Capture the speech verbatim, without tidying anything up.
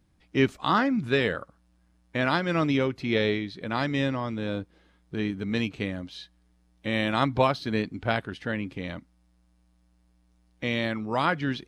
If I'm there and I'm in on the O T As and I'm in on the, the, the mini camps and I'm busting it in Packers training camp and Rodgers